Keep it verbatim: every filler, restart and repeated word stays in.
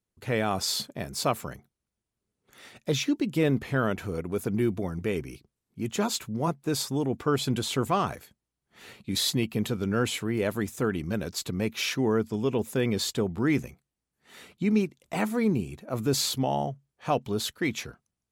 chaos, and suffering. As you begin parenthood with a newborn baby, you just want this little person to survive. You sneak into the nursery every thirty minutes to make sure the little thing is still breathing. You meet every need of this small, helpless creature.